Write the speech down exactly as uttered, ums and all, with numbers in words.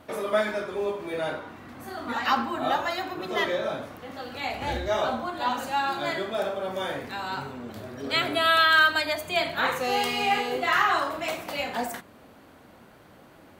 Selama kita temu peminat. Abun, lama yang peminat. Betul ke? Abun lah. Jumlah ramai-ramai. Nyahnya Majestin. Asik. Dah, make claim.